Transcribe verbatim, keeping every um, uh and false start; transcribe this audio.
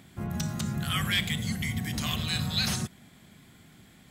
I reckon you need to be taught a little lesson.